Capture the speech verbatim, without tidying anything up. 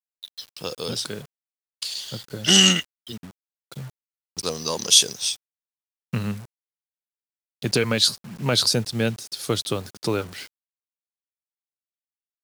Ok. Ok. okay. Lembro-me de algumas cenas. Uhum. Então, mais, mais recentemente, foste onde que te lembres?